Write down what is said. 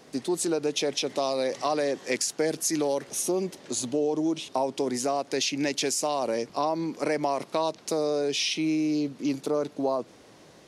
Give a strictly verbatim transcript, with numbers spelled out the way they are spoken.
Instituțiile de cercetare ale experților sunt zboruri autorizate și necesare. Am remarcat și intrări cu